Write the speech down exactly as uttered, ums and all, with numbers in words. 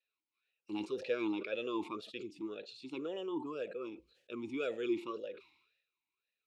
And I told Karen, like, I don't know if I'm speaking too much. She's like, no, no, no, go ahead, go ahead. And with you, I really felt like